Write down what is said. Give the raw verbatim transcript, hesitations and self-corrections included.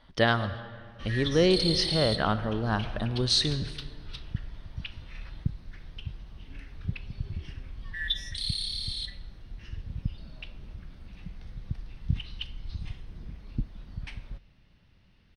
down, and he laid his head on her lap and was soon...